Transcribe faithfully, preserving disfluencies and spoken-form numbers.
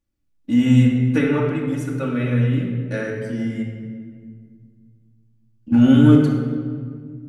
E tem uma premissa também aí, é que muito